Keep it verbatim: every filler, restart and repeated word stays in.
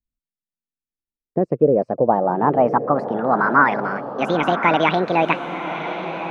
Tässä kirjassa kuvaillaan Andrei Sapkovskin luomaa maailmaa ja siinä seikkailevia henkilöitä,